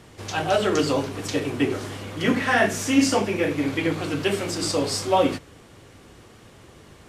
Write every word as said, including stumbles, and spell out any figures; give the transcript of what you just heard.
And as a result, it's getting bigger. You can't see something getting bigger because the difference is so slight.